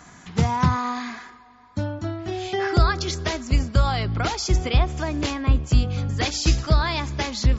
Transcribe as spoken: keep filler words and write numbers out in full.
Да, хочешь стать звездой, проще средства не найти. За щекой оставь живой.